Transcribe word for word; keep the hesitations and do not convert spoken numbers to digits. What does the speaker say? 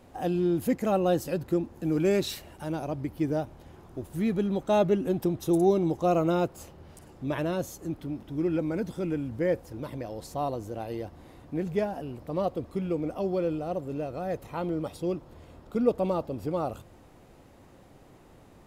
الفكرة الله يسعدكم انه ليش انا اربي كذا، وفي بالمقابل انتم تسوون مقارنات مع ناس انتم تقولون لما ندخل البيت المحمي او الصالة الزراعية نلقى الطماطم كله من اول الارض لغاية حامل المحصول كله طماطم ثمار.